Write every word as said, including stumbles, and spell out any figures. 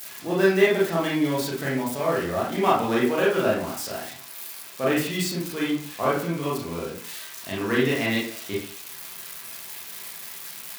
well then they're becoming your supreme authority, right? You might believe whatever they might say. But if you simply open God's word and read it, and it, it